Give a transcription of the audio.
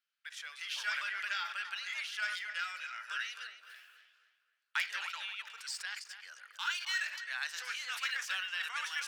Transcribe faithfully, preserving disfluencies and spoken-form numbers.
It shows he shut you down. But, but even, he shut you down in a hurry. But even... I don't know. You, you put the stacks together. I did it. Yeah, I said, so if, if, like I said, if I was just